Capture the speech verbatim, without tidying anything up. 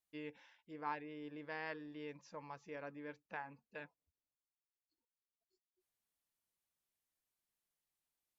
i, i vari livelli, insomma, sì, era divertente.